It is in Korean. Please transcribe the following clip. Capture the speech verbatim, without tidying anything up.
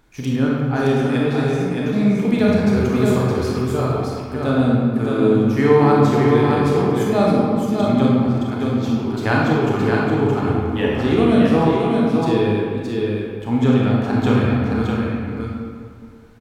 줄이면 아예 에너지 소비량 자체가 줄일 수밖에 없어요. 일단은 그 주요한 지역에서 순환 순환 장전 식으로 제한적으로 제한적으로 가는. 예. 이제 이러면서 이러면서 이제 이제 정전이나 단전에 단전에